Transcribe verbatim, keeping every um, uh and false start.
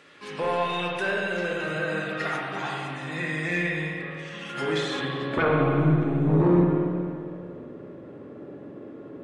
بعدك عن عيني وش الكون